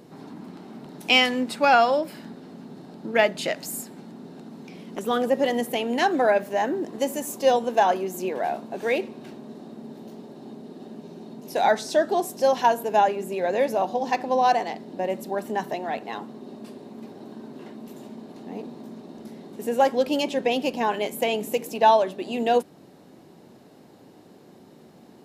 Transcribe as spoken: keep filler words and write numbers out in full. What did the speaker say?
and twelve red chips. As long as I put in the same number of them, this is still the value zero. Agreed? So our circle still has the value zero. There's a whole heck of a lot in it, but it's worth nothing right now. Right? This is like looking at your bank account and it's saying sixty dollars, but you know